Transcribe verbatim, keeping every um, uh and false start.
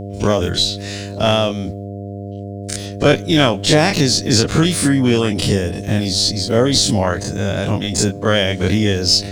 brothers. Um, but, you know, Jack is, is a pretty freewheeling kid, and he's, he's very smart. Uh, I don't mean to brag, but he is.